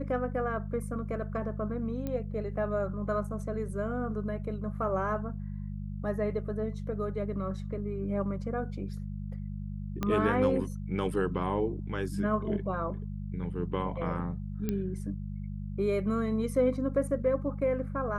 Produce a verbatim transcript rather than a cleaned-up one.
ficava aquela pensando que era por causa da pandemia, que ele tava, não estava socializando, né? Que ele não falava. Mas aí depois a gente pegou o diagnóstico que ele realmente era autista. Ele é não, Mas não verbal, mas não verbal. não verbal. É, Ah, isso. E no início a gente não percebeu porque ele falava.